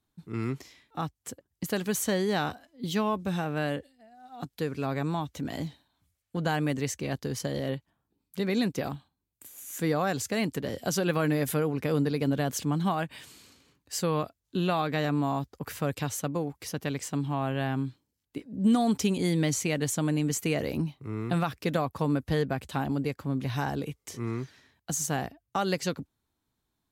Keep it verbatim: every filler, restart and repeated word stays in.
Mm. Att istället för att säga jag behöver att du lagar mat till mig och därmed riskerar att du säger det vill inte jag för jag älskar inte dig. Alltså, eller vad det nu är för olika underliggande rädslor man har. Så lagar jag mat och för kassabok så att jag liksom har eh, någonting i mig ser det som en investering. Mm. En vacker dag kommer payback time och det kommer bli härligt. Mm. Alltså så här, Alex och